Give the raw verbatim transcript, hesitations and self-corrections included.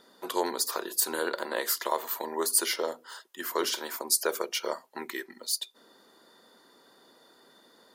Antrim ist traditionell eine Exklave von Worcestershire, die vollständig von Staffordshire umgeben ist.